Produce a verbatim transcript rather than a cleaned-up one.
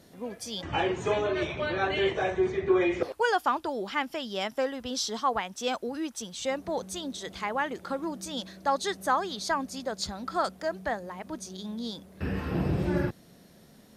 入境。为了防堵武汉肺炎，菲律宾十号晚间无预警宣布禁止台湾旅客入境，导致早已上机的乘客根本来不及因应。